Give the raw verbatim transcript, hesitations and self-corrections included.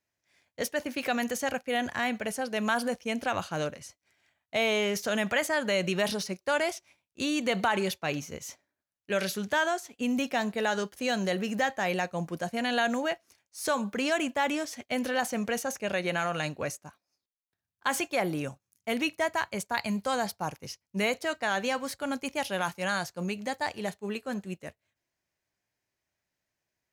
Específicamente se refieren a empresas de más de cien trabajadores. Eh, son empresas de diversos sectores y de varios países. Los resultados indican que la adopción del Big Data y la computación en la nube son prioritarios entre las empresas que rellenaron la encuesta. Así que al lío. El Big Data está en todas partes. De hecho, cada día busco noticias relacionadas con Big Data y las publico en Twitter.